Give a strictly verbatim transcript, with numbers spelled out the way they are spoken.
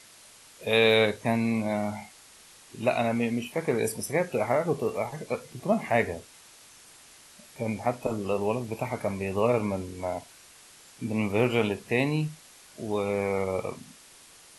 آآ كان لأ أنا م مش فاكر الاسم، بس هي بتبقى حاجة حاجة تلتمية وحاجة. كان حتى ال الوَرَق بتاعها كان بيتغيّر من من version للتاني و